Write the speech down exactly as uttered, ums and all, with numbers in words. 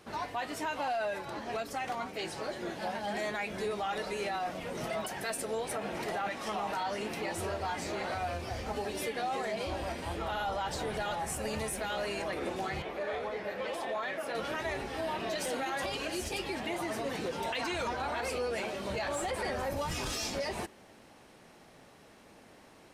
Well, I just have a website on Facebook, and then I do a lot of the uh, festivals. I was out at Carmel Valley Fiesta last year, uh, a couple weeks ago, and uh, last year was out at the Salinas Valley, like the one, the missed one. So kind of just around. You take, you take your business with you. I do, absolutely. Yes. Well, listen, I want yes.